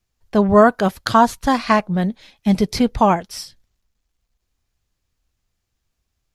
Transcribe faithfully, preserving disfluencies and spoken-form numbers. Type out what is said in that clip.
the work of Costa Hagman into two parts.